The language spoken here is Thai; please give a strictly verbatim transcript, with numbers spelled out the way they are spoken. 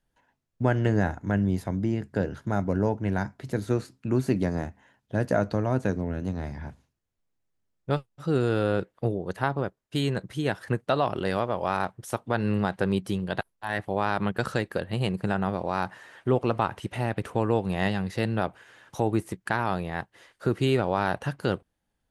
วันหนึ่งอ่ะมันมีซอมบี้เกิดขึ้นมาบนโลกนี้ละพี่จะรู้รู้สึกยังไงแล้วจะเอาตัวรอดจากตรงนั้นยังไงอะครับก็คือโอ้โหถ้าแบบพี่พี่อยากนึกตลอดเลยว่าแบบว่าสักวันอาจจะมีจริงก็ได้เพราะว่ามันก็เคยเกิดให้เห็นขึ้นแล้วเนาะแบบว่าโรคระบาดที่แพร่ไปทั่วโลกเงี้ยอย่างเช่นแบบโควิดสิบเก้าอย่างเงี้ยคือพี่แบบว่าถ้าเกิด